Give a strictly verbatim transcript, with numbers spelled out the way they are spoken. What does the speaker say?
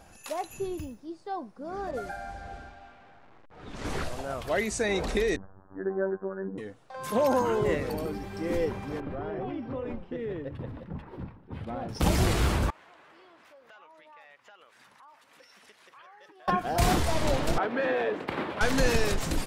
That's cheating. He's so good. Oh no. Why are you saying kid? You're the youngest one in here. Oh, yeah, it was a kid. You're right. Why are you calling kid? Nice. Tell him, freak ass. Tell him. I missed. I missed.